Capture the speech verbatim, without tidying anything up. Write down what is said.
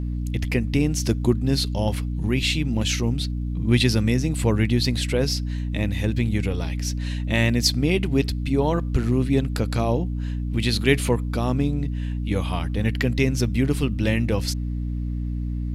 It contains the goodness of reishi mushrooms, which is amazing for reducing stress and helping you relax. And it's made with pure Peruvian cacao, which is great for calming your heart. And it contains a beautiful blend of